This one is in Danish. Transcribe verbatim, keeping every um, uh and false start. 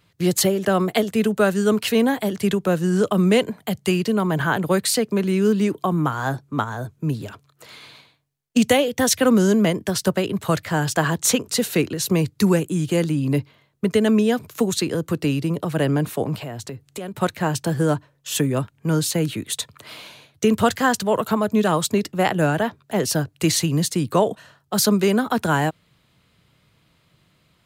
Vi har talt om alt det, du bør vide om kvinder, alt det, du bør vide om mænd, at date, når man har en rygsæk med levet liv, og meget, meget mere. I dag, der skal du møde en mand, der står bag en podcast, der har ting til fælles med Du er ikke alene. Men den er mere fokuseret på dating og hvordan man får en kæreste. Det er en podcast, der hedder Søger noget seriøst. Det er en podcast, hvor der kommer et nyt afsnit hver lørdag, altså det seneste i går, og som vender og drejer